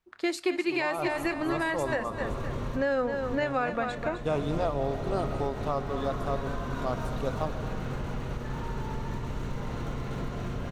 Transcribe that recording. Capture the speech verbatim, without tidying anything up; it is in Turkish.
Keşke biri gelse bize bunu verse. Ne ne var başka? Ya yine oldu ya, koltuğa da yatarım artık, yatam.